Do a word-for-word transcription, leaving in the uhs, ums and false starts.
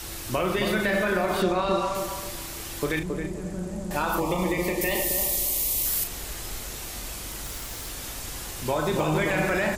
बरुदेश्वर temple Lord Shiva आप photo में देख सकते हैं, बहुत ही भव्य टेम्पल है।